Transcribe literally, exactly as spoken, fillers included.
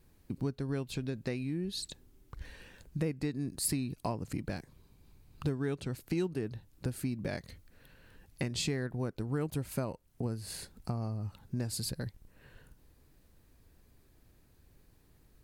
with the realtor that they used, they didn't see all the feedback. The realtor fielded the feedback and shared what the realtor felt was uh, necessary.